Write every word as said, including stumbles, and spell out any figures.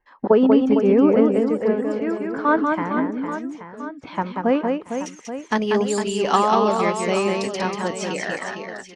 What you need to do is to go to Content, Templates, and you'll see all of your saved templates here.